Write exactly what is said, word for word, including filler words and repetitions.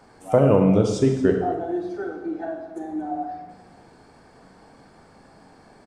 Found the secret. Oh, that is true. He has been, uh...